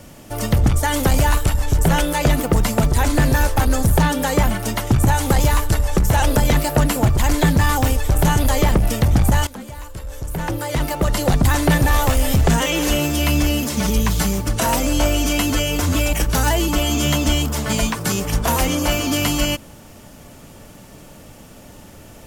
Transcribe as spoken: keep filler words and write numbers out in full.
Sangaya, sangaya ke body watana na pano sangaya, sangaya, sangaya ke body watana nawe, sangaya, sangaya, sangaya ke body watana nawe. Ay ye ye ye ye ye, ay ye ye ye ye, ay ye ye ye ye ye, ay ye ye ye.